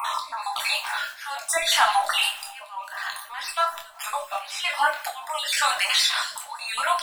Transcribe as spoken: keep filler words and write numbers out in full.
সূর্যের সামগ্রী এবং আন্তঃদেশ ও ইউরোপ